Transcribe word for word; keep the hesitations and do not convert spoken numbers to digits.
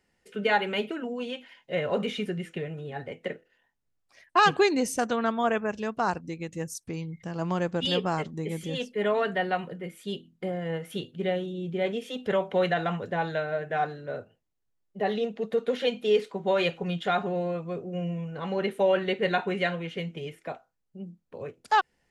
studiare meglio lui, eh, ho deciso di iscrivermi a lettere. Ah, quindi è stato un amore per Leopardi che ti ha spinta, l'amore per sì, Leopardi che sì, ti ha spinta. Però dalla, de, sì, eh, sì, direi, direi di sì, però poi dalla, dal, dal, dall'input ottocentesco poi è cominciato un amore folle per la poesia novecentesca. Poi. Ah,